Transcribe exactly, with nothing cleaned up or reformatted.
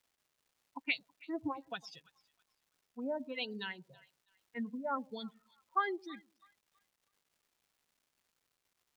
Okay, here's my question. We are getting nine points, and we are one hundred.